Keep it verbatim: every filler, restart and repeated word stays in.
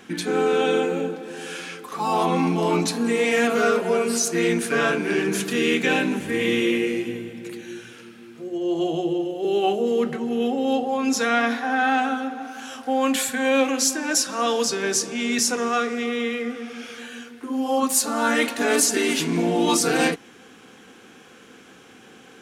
Komm und lehre uns den vernünftigen Weg. O du, unser Herr und Fürst des Hauses Israel, du zeigtest dich Mose